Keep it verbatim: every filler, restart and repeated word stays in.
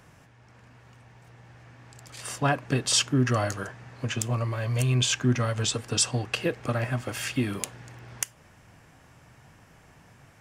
flat bit screwdriver, which is one of my main screwdrivers of this whole kit, but I have a few.